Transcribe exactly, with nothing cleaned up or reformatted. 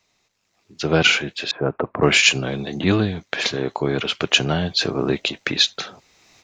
Завершується свято Прощеної неділею, після якої розпочинається Великий піст.